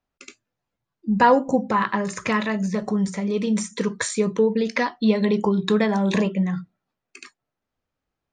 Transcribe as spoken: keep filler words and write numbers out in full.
Va ocupar els càrrecs de conseller d'Instrucció Pública i Agricultura del Regne.